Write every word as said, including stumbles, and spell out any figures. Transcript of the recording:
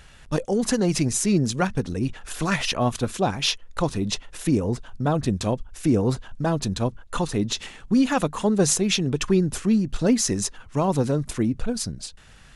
By alternating scenes rapidly, flash after flash, cottage, field, mountaintop, field, mountaintop, cottage, we have a conversation between three places rather than three persons.